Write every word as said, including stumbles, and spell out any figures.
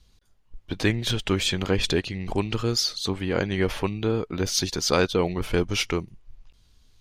Bedingt durch den rechteckigen Grundriss sowie einiger Funde lässt sich das Alter ungefähr bestimmen.